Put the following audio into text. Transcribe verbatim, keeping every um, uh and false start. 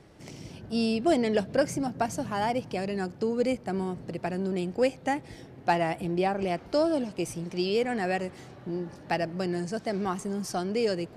Y bueno, en los próximos pasos a dar es que ahora en octubre estamos preparando una encuesta para enviarle a todos los que se inscribieron a ver, para, bueno, nosotros estamos haciendo un sondeo de